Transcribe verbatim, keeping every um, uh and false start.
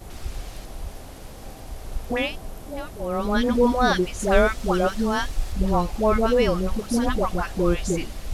Né? পৰমাণু বোমা আৱিষ্কাৰৰ ফলত হোৱা ধ্বংসৰ বাবে অনুশোচনা প্ৰকাশ কৰিছিল।